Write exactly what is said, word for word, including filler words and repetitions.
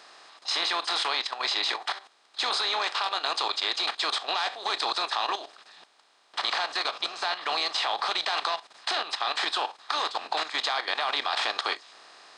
邪修之所以成为邪修，就是因为他们能走捷径，就从来不会走正常路。你看这个冰山熔岩巧克力蛋糕，正常去做，各种工具加原料立马劝退。